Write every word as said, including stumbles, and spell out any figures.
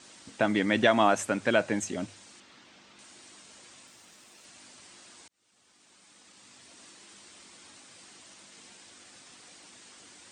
también me llama bastante la atención.